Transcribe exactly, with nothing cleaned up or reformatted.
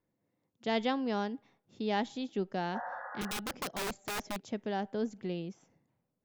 Jajangmyeon Hiyashi Chuka and Barbecued Oysters with Chipotle Glaze